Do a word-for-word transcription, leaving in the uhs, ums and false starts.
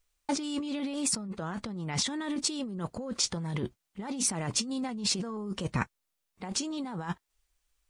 ジー・ミル・レイソンと後にナショナルチームのコーチとなるラリサ・ラチニナに指導を受けた。ラチニナは、